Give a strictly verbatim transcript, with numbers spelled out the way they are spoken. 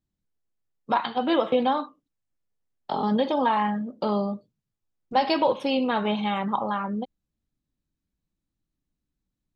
Bạn có biết bộ phim đó không? Ờ, nói chung là ờ, mấy cái bộ phim mà về Hàn họ làm